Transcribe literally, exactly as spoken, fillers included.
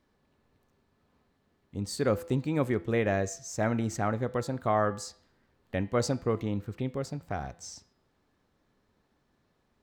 Instead of thinking of your plate as seventy to seventy-five percent carbs, ten percent protein, fifteen percent fats,